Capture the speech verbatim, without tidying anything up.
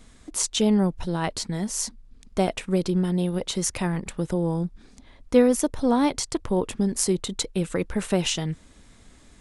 It's general politeness, that ready money which is current with all. There is a polite deportment suited to every profession.